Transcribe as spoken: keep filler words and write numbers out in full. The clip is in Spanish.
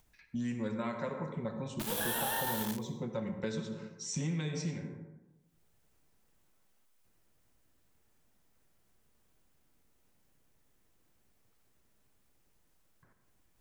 Y no es nada caro porque una consulta cuesta como mínimo cincuenta mil pesos sin medicina.